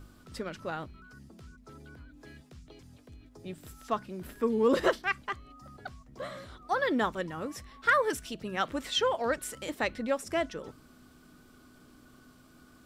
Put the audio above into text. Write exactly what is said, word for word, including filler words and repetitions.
Too much clout. You fucking fool. On another note, how has keeping up with shorts affected your schedule?